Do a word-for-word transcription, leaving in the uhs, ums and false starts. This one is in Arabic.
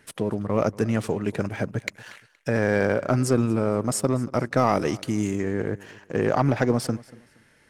فطار ومروقة الدنيا، فأقول لك أنا بحبك. آه أنزل، آه، مثلا أرجع ألاقيكي آه، آه، عاملة حاجة مثلا